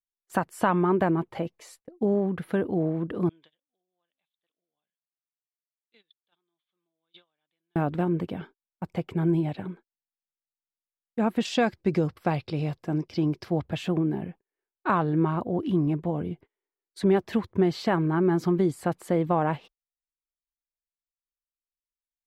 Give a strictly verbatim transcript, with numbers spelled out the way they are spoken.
satt samman denna text ord för ord under år efter år utan att förmå göra det nödvändiga, att teckna ner den. Jag har försökt bygga upp verkligheten kring två personer, Alma och Ingeborg, som jag trott mig känna men som visat sig vara